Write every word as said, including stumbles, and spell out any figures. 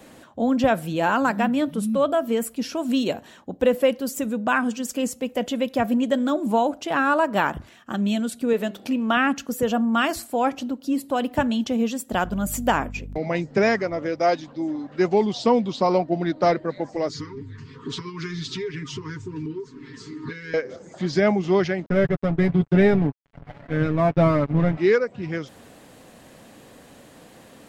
onde havia alagamentos toda vez que chovia. O prefeito Silvio Barros diz que a expectativa é que a avenida não volte a alagar, a menos que o evento climático seja mais forte do que historicamente é registrado na cidade. Uma entrega, na verdade, do devolução do salão comunitário para a população. O salão já existia, a gente só reformou. É, fizemos hoje a entrega também do dreno é, lá da Morangueira, que resolve